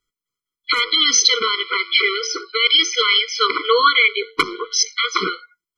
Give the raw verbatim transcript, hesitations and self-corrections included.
Fender still manufactures various lines of lower-end imports as well.